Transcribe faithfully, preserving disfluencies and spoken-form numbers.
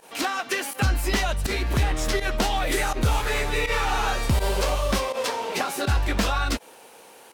Klar distanziert, die Brettspielboys, wir haben dominiert. Kassel hat gebrannt.